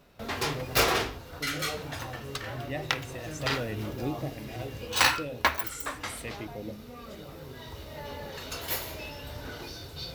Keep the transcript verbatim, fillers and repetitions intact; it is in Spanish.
El viaje es hacerlo de Nunca es épico, ¿no?